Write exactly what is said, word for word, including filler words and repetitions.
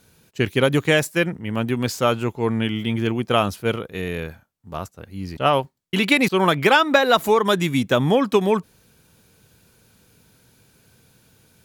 cerchi Radio Kesten, mi mandi un messaggio con il link del WeTransfer e basta, easy. Ciao! I licheni sono una gran bella forma di vita, molto molto